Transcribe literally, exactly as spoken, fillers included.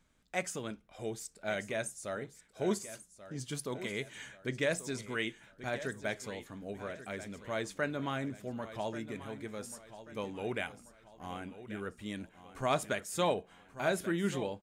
Excellent host, uh, Excellent guest, sorry. Host, uh, guest, sorry. He's just okay. Host, the guest is great. The Patrick Bexel from over Patrick at Eisen the Prize. Friend of mine, former colleague, and he'll give us the lowdown on European prospects. So, as per usual,